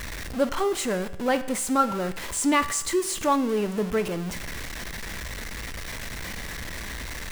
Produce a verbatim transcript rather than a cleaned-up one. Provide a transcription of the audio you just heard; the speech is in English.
The poacher, like the smuggler, smacks too strongly of the brigand.